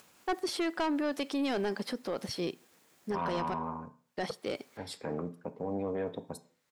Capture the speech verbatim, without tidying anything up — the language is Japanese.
活習慣病的にはなんかちょっと私なんかやばいがして。確かにいつか糖尿病とか